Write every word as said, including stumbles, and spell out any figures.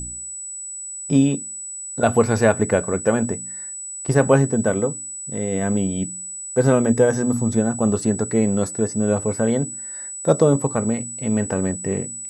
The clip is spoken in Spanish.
y la fuerza sea aplicada correctamente. Quizá puedas intentarlo. Eh, a mí personalmente a veces me funciona cuando siento que no estoy haciendo la fuerza bien. Trato de enfocarme en mentalmente